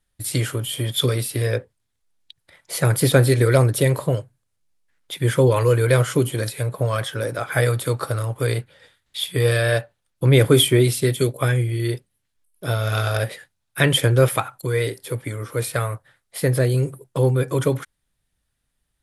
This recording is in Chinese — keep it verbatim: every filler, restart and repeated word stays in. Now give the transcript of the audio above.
技术去做一些像计算机流量的监控，就比如说网络流量数据的监控啊之类的。还有就可能会学，我们也会学一些就关于呃安全的法规，就比如说像现在英欧美欧洲不是